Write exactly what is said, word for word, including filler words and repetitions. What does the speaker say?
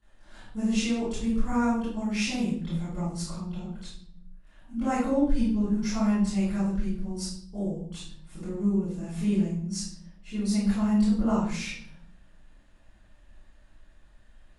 whether she ought to be proud or ashamed of her brother's conduct, and like all people who try and take other people's ought for the rule of their feelings, she was inclined to blush.